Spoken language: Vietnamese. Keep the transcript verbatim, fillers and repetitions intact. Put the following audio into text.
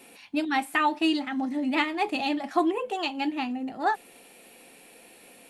Nhưng mà sau khi làm một thời gian á thì em lại không thích cái ngành ngân hàng này nữa.